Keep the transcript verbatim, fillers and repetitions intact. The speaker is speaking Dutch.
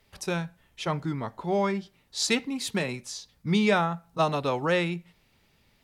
Shangu McCoy, Sydney Smeets, Mia, Lana Del Rey,